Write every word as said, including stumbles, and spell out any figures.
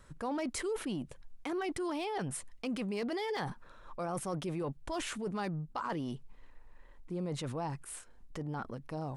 Call my two feet and my two hands and give me a banana, or else I'll give you a push with my body." The image of Wax did not let go.